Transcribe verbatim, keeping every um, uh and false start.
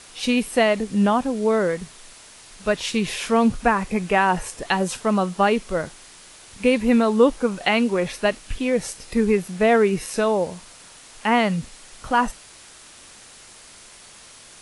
She said not a word, but she shrunk back aghast as from a viper, gave him a look of anguish that pierced to his very soul, and, clasped